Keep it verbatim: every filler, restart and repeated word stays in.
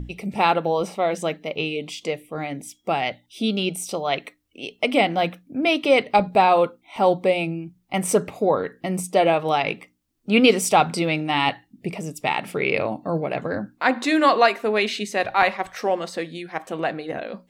be compatible as far as like the age difference, but he needs to like, again, like make it about helping and support instead of like, you need to stop doing that because it's bad for you or whatever. I do not like the way she said, I have trauma, so you have to let me know.